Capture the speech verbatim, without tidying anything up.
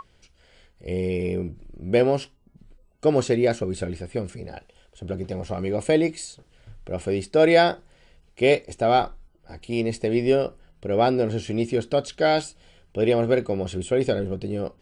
Eh, vemos cómo sería su visualización final. Por ejemplo, aquí tenemos a su amigo Félix, profe de historia, que estaba aquí en este vídeo probando en sus inicios Touchcast. Podríamos ver cómo se visualiza. Ahora mismo tengo